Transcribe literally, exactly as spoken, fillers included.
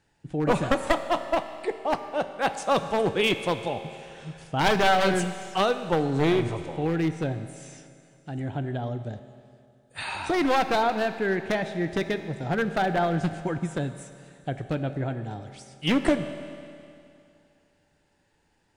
forty cents. Oh, God, that's unbelievable. five dollars. That's unbelievable. forty cents on your one hundred dollars bet. So you'd walk out after cashing your ticket with one hundred five dollars and forty cents after putting up your one hundred dollars. You could...